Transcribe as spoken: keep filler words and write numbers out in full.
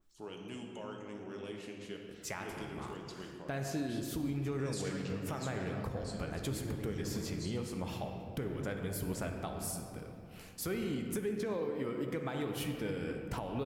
家庭嘛。但是素英就认为你们贩卖人口本来就是不对的事情，你有什么好对我在那边说三道四的？所以这边就有一个蛮有趣的讨论，